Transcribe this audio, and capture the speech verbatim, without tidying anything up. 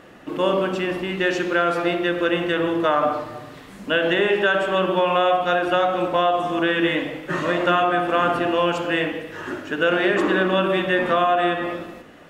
Totul cinstite și preasfinte Părinte Luca, nădejdea celor bolnavi care zac în patul durerii, nu uita pe frații noștri și dăruiește-le lor vindecare,